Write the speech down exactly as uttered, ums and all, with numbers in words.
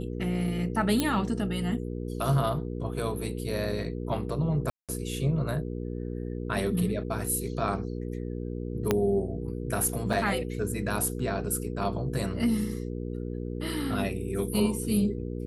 é, tá bem alta também, né? Aham, porque eu vi que é, como todo mundo tá assistindo, né? Aí eu queria Uhum. participar do, das Do hype. conversas e das piadas que estavam tendo. Aí eu Sim, coloquei sim.